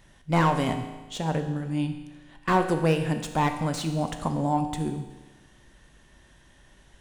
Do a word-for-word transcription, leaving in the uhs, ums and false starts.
"Now then," shouted Merlin, "out of the way, hunchback, unless you want to come along too."